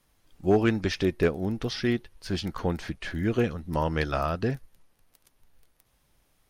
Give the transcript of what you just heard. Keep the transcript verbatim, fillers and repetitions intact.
Worin besteht der Unterschied zwischen Konfitüre und Marmelade?